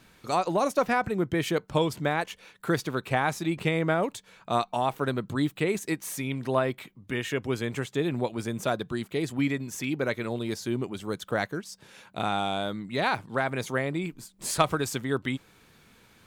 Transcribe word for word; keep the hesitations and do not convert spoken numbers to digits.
A lot of stuff happening with Bishop post-match. Christopher Cassidy came out, uh, offered him a briefcase. It seemed like Bishop was interested in what was inside the briefcase. We didn't see, but I can only assume it was Ritz crackers. Um, yeah, Ravenous Randy suffered a severe beat.